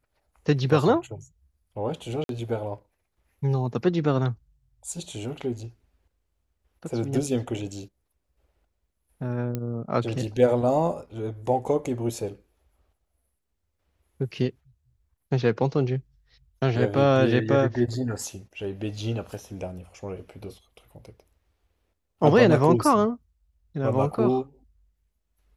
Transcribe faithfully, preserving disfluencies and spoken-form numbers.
T'as dit Pense à Berlin? autre chose. Ouais, je te jure, j'ai dit Berlin. Non, t'as pas dit Berlin. Si, je te jure que je l'ai dit. Pas de C'est le souvenir. deuxième que j'ai dit. Euh, ah, J'ai ok, dit Berlin, euh, Bangkok et Bruxelles. ok. Ah, j'avais pas entendu. Ah, Il y j'avais avait, pas, Bé- j'avais il y avait pas. Beijing aussi. J'avais Beijing, après c'est le dernier. Franchement, j'avais plus d'autres trucs en tête. En Ah, vrai, il y en avait Bamako encore, aussi. hein. Il y en avait encore. Bamako.